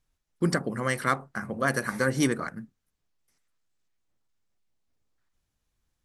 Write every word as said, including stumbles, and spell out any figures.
คุณจับผมทำไมครับอ่าผมก็อาจจะถามเจ้าหน้าที่ไปก่อน